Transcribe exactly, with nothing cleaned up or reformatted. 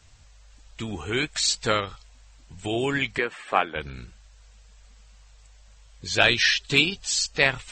Du höchster Wohlgefallen. Sei stets der